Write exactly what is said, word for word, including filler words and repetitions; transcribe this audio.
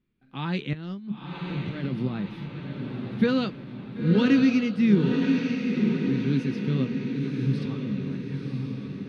I am the bread of life. Philip, what are we going to do? He really says, Philip, who's talking to you right now?